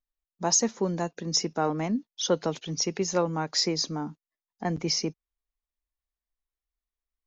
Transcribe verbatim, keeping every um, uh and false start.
Va ser fundat principalment sota els principis del marxisme, anticipant